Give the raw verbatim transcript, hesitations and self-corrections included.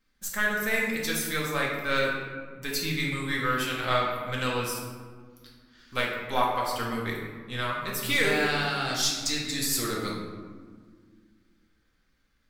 this kind of thing. It just feels like the the T V movie version of Manila's like blockbuster movie. You know, it's cute. Yeah, she did do sort of a